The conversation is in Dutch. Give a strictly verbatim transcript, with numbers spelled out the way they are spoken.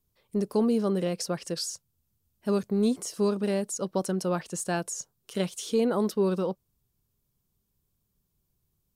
in de combi van de rijkswachters. Hij wordt niet voorbereid op wat hem te wachten staat, krijgt geen antwoorden op